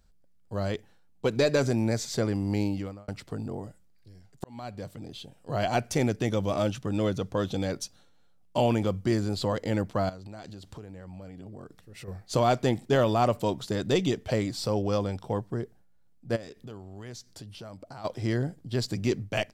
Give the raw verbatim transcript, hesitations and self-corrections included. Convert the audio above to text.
right? But that doesn't necessarily mean you're an entrepreneur, yeah. from my definition, right? I tend to think of an entrepreneur as a person that's owning a business or enterprise, not just putting their money to work. For sure. So I think there are a lot of folks that they get paid so well in corporate that the risk to jump out here just to get back